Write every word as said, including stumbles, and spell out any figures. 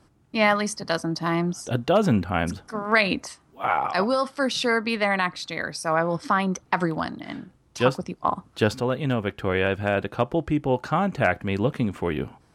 Yeah, at least a dozen times. A dozen times? It's great. Wow. I will for sure be there next year, so I will find everyone and talk just, with you all. Just to let you know, Victoria, I've had a couple people contact me looking for you.